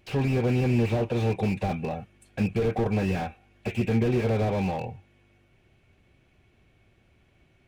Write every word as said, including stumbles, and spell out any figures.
Solia venir amb nosaltres el comptable, en Pere Cornellà, a qui també li agradava molt.